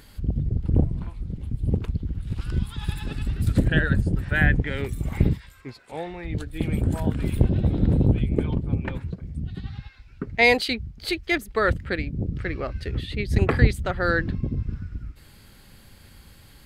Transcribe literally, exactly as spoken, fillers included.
This is Paris, the fad goat, whose only redeeming quality is being milked on the milk stand. And she she gives birth pretty pretty well too. She's increased the herd